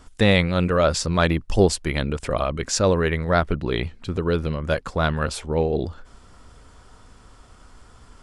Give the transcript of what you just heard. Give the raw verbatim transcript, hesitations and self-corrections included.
thing under us, a mighty pulse began to throb, accelerating rapidly to the rhythm of that clamorous roll.